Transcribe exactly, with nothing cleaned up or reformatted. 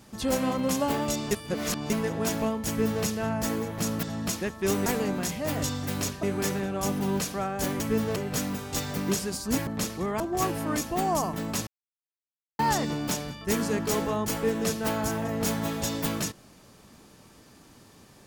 Turn on the light. It's the thing that went bump in the night that filled me in my head with an awful fright. In the is asleep where I want for a ball. Things that go bump in the night.